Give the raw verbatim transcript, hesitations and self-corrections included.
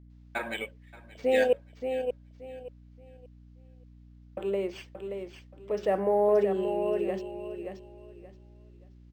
Sí, sí, sí, darles, darles, pues amor y amor y